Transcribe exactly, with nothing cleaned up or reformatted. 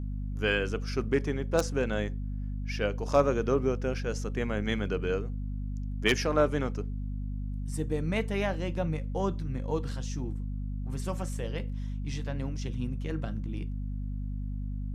וזה פשוט בלתי נתפס בעיניי, שהכוכב הגדול ביותר שהסרטים האימים מדבר, ואי אפשר להבין אותו. זה באמת היה רגע מאוד מאוד חשוב, ובסוף הסרט יש את הנאום של הינקל באנגלית.